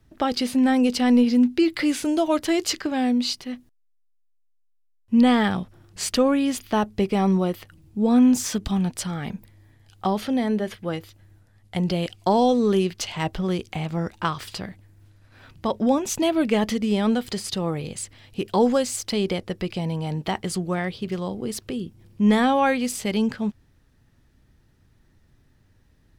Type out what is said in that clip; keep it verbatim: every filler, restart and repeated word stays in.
bahçesinden geçen nehrin bir kıyısında ortaya çıkıvermişti. Now, stories that began with once upon a time often ended with and they all lived happily ever after. But once never got to the end of the stories. He always stayed at the beginning and that is where he will always be. Now are you sitting comfortably?